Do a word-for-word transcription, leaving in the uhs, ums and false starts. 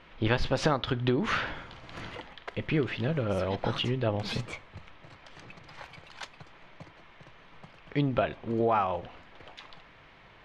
il va se passer un truc de ouf. Et puis au final, euh, on continue d'avancer. Une balle. Waouh.